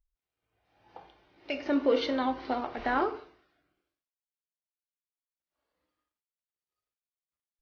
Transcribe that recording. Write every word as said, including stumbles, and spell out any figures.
Take some portion of uh, atta.